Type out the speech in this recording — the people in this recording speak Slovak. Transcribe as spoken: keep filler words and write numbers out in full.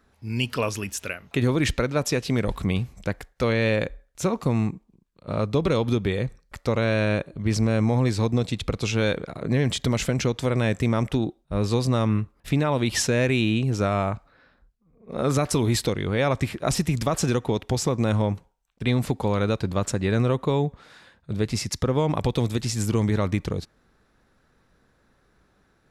Niklas Lidström. Keď hovoríš pred dvadsiatimi rokmi, tak to je celkom dobré obdobie, ktoré by sme mohli zhodnotiť, pretože neviem, či to máš, Fenčo, otvorené aj ty, mám tu zoznam finálových sérií za, za celú históriu, hej? Ale tých, asi tých dvadsať rokov od posledného triumfu Coloreda, to je dvadsaťjeden rokov, v dvetisícjeden a potom v dvetisícdva vyhral Detroit.